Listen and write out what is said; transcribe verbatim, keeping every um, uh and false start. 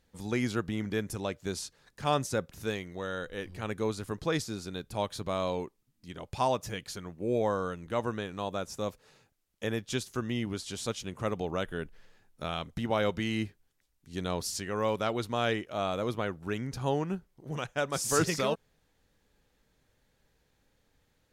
laser beamed into like this concept thing where it kind of goes different places and it talks about, you know, politics and war and government and all that stuff. And it just, for me, was just such an incredible record. Uh, B Y O B, you know, Cigaro. That was my uh, that was my ringtone when I had my first cell.